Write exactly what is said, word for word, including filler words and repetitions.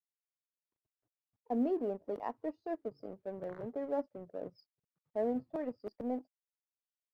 Immediately after surfacing from their winter resting place, Helen's tortoises commence